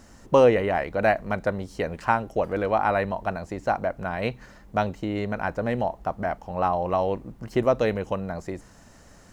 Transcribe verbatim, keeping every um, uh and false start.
เปอร์ใหญ่ๆก็ได้มันจะมีเขียนข้างขวดไว้เลยว่าอะไรเหมาะกับหนังศีรษะแบบไหนบางทีมันอาจจะไม่เหมาะกับแบบของเราเราคิดว่าตัวเองเป็นคนหนังศีรษะ